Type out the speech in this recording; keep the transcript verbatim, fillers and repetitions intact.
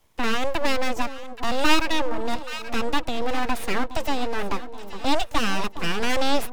Plant manager എല്ലാവരുടെയും മുന്നിൽ തന്റെ ടീമിനോട് ഷൗട്ട് ചെയ്യുന്നുണ്ട്. എനിക്ക് അയാളെ കാണാനേ